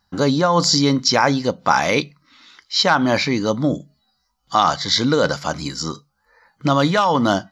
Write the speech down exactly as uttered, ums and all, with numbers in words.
个腰之间夹一个白，下面是一个木啊，这是乐的繁体字。那么药呢